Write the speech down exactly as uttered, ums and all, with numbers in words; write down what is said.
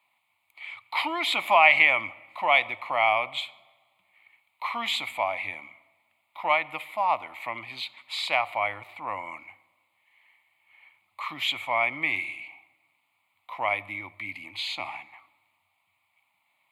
"Crucify him," cried the crowds. "Crucify him," cried the Father from his sapphire throne. "Crucify me," cried the obedient Son.